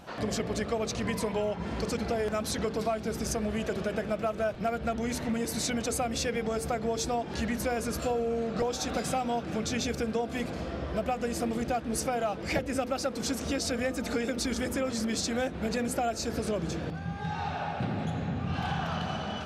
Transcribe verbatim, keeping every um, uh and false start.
Tu muszę podziękować kibicom, bo to, co tutaj nam przygotowali, to jest niesamowite. Tutaj tak naprawdę nawet na boisku my nie słyszymy czasami siebie, bo jest tak głośno. Kibice zespołu gości tak samo włączyli się w ten doping. Naprawdę niesamowita atmosfera. Chętnie zapraszam tu wszystkich jeszcze więcej, tylko nie wiem, czy już więcej ludzi zmieścimy. Będziemy starać się to zrobić.